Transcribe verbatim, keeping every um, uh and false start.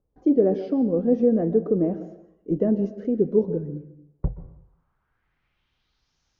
partie de la Chambre régionale de commerce et d'industrie de Bourgogne.